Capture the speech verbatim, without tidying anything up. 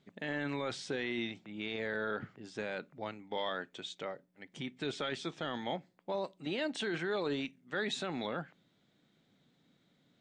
And let's say the air is at one bar to start. I'm going to keep this isothermal. Well, the answer is really very similar.